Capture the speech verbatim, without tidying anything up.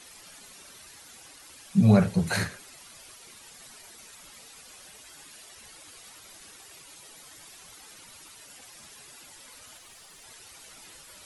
Muerto.